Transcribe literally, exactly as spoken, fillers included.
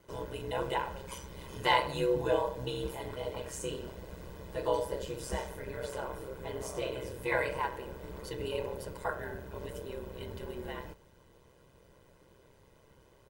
Absolutely no doubt that you will meet and then exceed the goals that you've set for yourself, and the state is very happy to be able to partner with you in doing that.